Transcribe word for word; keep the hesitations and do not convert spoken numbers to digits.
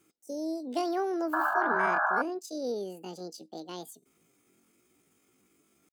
que ganhou um novo formato. Antes da gente pegar esse